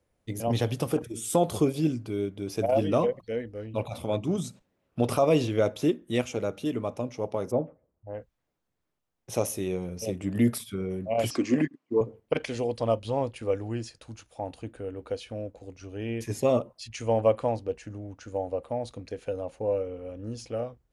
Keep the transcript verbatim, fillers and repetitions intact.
Ex- Mais Alors, j'habite en fait au centre-ville de, de cette ah oui, bah ville-là, oui, bah oui, bah oui. dans le quatre-vingt-douze. Mon travail, j'y vais à pied. Hier, je suis allé à pied le matin, tu vois, par exemple. Ouais. Ça, c'est euh, c'est Ouais. du luxe, euh, Ouais, plus que c'est- du luxe, tu vois. en fait, le jour où tu en as besoin, tu vas louer, c'est tout. Tu prends un truc euh, location courte durée. C'est ça. Si tu vas en vacances, bah tu loues, tu vas en vacances, comme tu as fait la dernière fois euh, à Nice, là.